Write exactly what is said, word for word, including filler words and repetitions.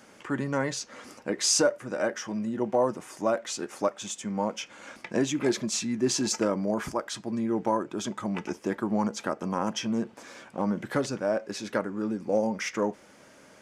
pretty nice, except for the actual needle bar, the flex. It flexes too much. As you guys can see, this is the more flexible needle bar. It doesn't come with the thicker one. It's got the notch in it. Um, and because of that, this has got a really long stroke.